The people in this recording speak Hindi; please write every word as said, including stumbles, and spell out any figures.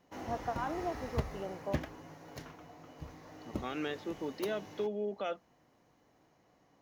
थकान भी महसूस होती है उनको? थकान महसूस होती है अब तो वो का